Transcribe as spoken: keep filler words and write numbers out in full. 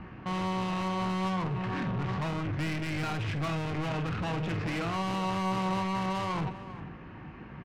میخوان بینی اشکار را به خاک سیاه